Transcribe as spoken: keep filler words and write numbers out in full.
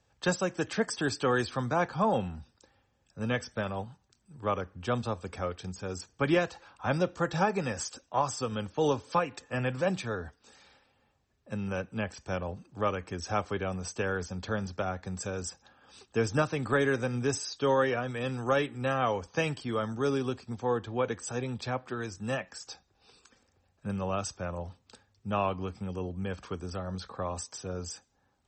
Just like the trickster stories from back home. In the next panel, Ruddock jumps off the couch and says, "But yet, I'm the protagonist, awesome and full of fight and adventure." In the next panel, Ruddock is halfway down the stairs and turns back and says, "There's nothing greater than this story I'm in right now. Thank you. I'm really looking forward to what exciting chapter is next." And in the last panel, Nog, looking a little miffed with his arms crossed, says,